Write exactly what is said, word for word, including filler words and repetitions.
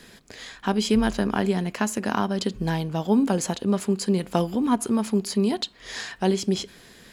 Habe ich jemals beim Aldi an der Kasse gearbeitet? Nein. Warum? Weil es hat immer funktioniert. Warum hat es immer funktioniert? Weil ich mich